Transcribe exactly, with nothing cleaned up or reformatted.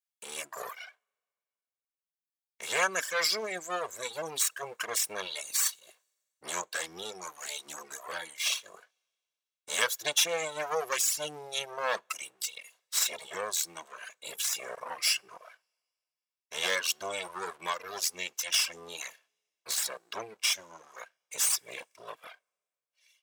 Егор. Я нахожу его в июньском краснолесье, неутомимого и неунывающего. Я встречаю его в осенней мокриде, серьезного и взъерошенного. Я жду его в морозной тишине, задумчивого и светлого.